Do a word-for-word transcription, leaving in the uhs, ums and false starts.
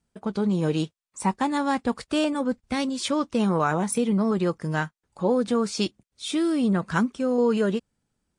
ことにより、魚は特定の物体に焦点を合わせる能力が向上し、周囲の環境をより